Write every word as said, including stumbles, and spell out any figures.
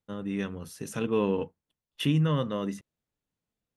No, digamos, es algo chino, no dice